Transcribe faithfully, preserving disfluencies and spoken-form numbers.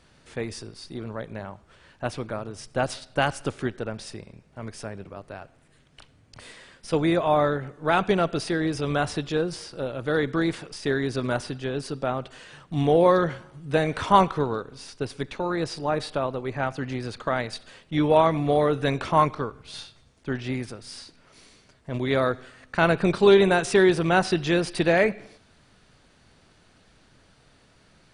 faces, even right now. That's what God is, that's, that's the fruit that I'm seeing. I'm excited about that. So we are wrapping up a series of messages, a very brief series of messages about more than conquerors, this victorious lifestyle that we have through Jesus Christ. You are more than conquerors through Jesus. And we are kind of concluding that series of messages today.